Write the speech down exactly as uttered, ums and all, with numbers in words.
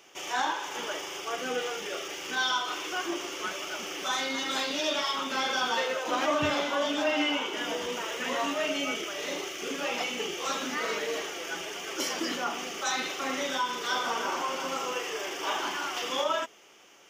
হ্যাঁ না বাইরে বাইরে রাম দাদা